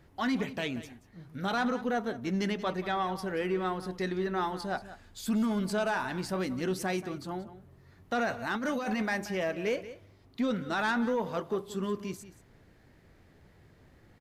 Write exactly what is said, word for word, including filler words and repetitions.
अनि भेट्टाइन्छ। नराम्रो कुरा त दिनदिनै पत्रिकामा आउँछ, रेडियोमा आउँछ, टेलिभिजनमा आउँछ, सुन्नुहुन्छ र हामी सबै निरुत्साहित हुन्छौँ। तर राम्रो गर्ने मान्छेहरूले त्यो नराम्रोहरूको चुनौती